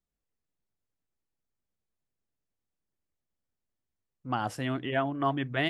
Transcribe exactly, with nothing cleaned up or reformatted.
Massa, e um- e é um nome bem